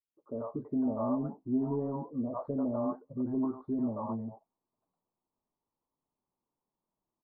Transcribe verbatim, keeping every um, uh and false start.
African Union Nacional Revolucionaria.